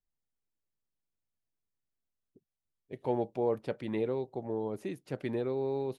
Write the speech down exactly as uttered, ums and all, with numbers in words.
eh, como por Chapinero, como, sí, Chapinero